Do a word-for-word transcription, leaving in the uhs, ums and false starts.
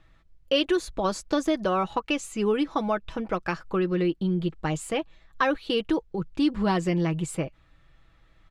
এইটো স্পষ্ট যে দৰ্শকে চিঞৰি সমৰ্থন প্ৰকাশ কৰিবলৈ ইংগিত পাইছে আৰু সেইটো অতি ভুৱা যেন লাগিছে।